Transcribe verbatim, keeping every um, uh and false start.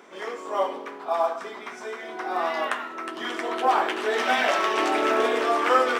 You from uh, T B C, uh, Youth for Christ. Amen.